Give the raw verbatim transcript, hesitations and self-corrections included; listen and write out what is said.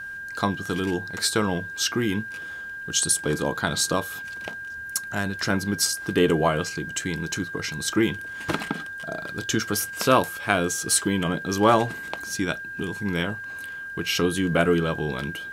Comes with a little external screen which displays all kind of stuff, and it transmits the data wirelessly between the toothbrush and the screen. Uh, the toothbrush itself has a screen on it as well. You can see that little thing there, which shows you battery level and